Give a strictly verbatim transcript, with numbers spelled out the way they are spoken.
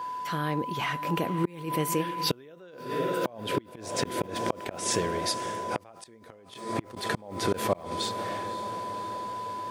Time, yeah, it can get really busy. So the other farms we visited for this podcast series have had to encourage people to come onto their farms.